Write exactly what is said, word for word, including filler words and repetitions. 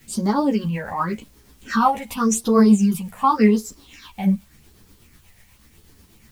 personality in your art, how to tell stories using colors, and